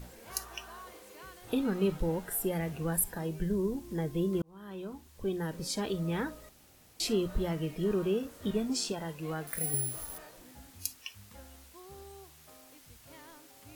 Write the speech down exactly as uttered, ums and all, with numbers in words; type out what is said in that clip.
Ino ni box ya rangi wa sky blue na thiini wayo kwina mbica inya shape ya githiururi iria ni cia rangi wa green.